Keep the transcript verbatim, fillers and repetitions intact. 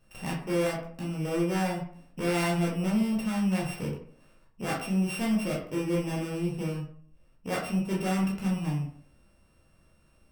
After an over where I had many a time rested, watching the sunset over Memory Hill, watching for dawn to come home.